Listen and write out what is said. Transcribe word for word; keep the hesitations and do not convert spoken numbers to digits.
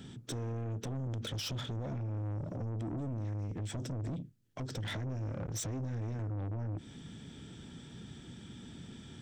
طبعا بترشح لي بقى او بيقولوا ان يعني الفترة دي اكتر حاجة سعيدة هي موضوع